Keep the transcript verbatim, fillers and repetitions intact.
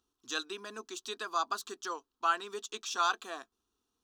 ਜਲਦੀ ਮੈਨੂੰ ਕਿਸ਼ਤੀ 'ਤੇ ਵਾਪਸ ਖਿੱਚੋ। ਪਾਣੀ ਵਿੱਚ ਇੱਕ ਸ਼ਾਰਕ ਹੈ।